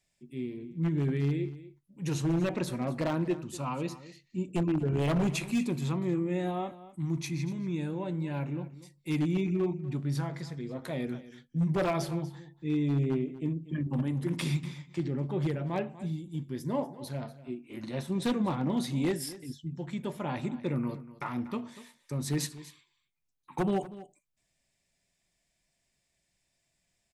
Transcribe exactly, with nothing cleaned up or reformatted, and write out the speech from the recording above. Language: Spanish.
Eh, mi bebé, yo soy una persona grande, tú sabes, y, y mi bebé era muy chiquito, entonces a mí me daba muchísimo miedo bañarlo, herirlo, yo pensaba que se le iba a caer un brazo eh, en, en el momento en que, que yo lo cogiera mal, y, y pues no, o sea, eh, él ya es un ser humano, sí es, es un poquito frágil, pero no tanto, entonces, como